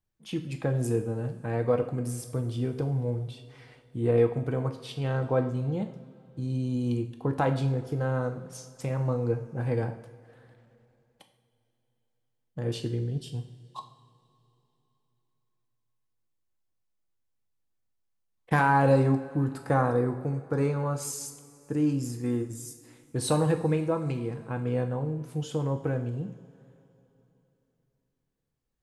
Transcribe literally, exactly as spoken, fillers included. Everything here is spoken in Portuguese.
tipo de camiseta, né? Aí agora, como eles expandiram, tem um monte. E aí eu comprei uma que tinha golinha e cortadinho aqui na sem a manga da regata. Aí eu achei bem bonitinho. Cara, eu curto, cara. Eu comprei umas três vezes. Eu só não recomendo a meia. A meia não funcionou pra mim.